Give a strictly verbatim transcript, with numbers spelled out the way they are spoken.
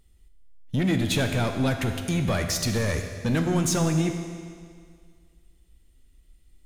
You need to check out Lectric E-Bikes today, the number one selling e-